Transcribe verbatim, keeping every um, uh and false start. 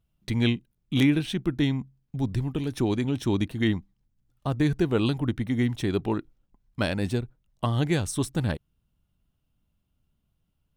മീറ്റിംഗിൽ leadership team ബുദ്ധിമുട്ടുള്ള ചോദ്യങ്ങൾ ചോദിക്കുകയും അദ്ദേഹത്തെ വെള്ളം കുടിപ്പിക്കുകയും ചെയ്തപ്പോൾ മാനേജർ ആകെ അസ്വസ്ഥനായി.